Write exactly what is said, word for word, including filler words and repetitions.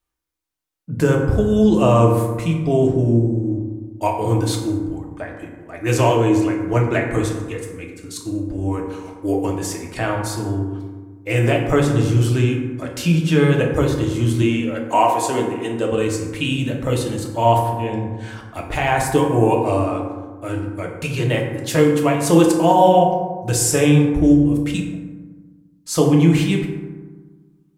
The pool of people who are on the school board, black people, like there's always like one black person who gets to make it to the school board or on the city council. And that person is usually a teacher, that person is usually an officer in the N double A C P, that person is often a pastor or a, a, a deacon at the church, right? So it's all the same pool of people. So when you hear